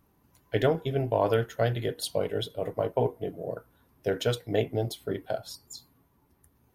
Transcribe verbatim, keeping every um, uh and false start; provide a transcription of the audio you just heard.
I don't even bother trying to get spiders out of my boat anymore, they're just maintenance-free pests.